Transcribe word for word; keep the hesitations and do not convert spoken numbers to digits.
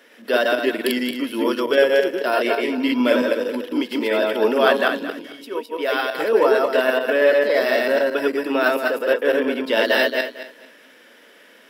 ዳድርጊ ጉዞ ወደ ጣሪ እንዲመለከቱት ምክንያት ሆኗል። ኢትዮጵያ ከዋጋ ጋር በተያያዘ በሕግ ማስከበር እርምጃ ላይ